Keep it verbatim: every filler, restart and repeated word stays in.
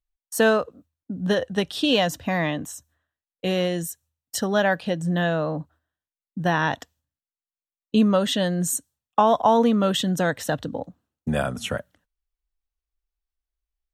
So the the key as parents is to let our kids know that emotions, all, all emotions are acceptable. Yeah, that's right.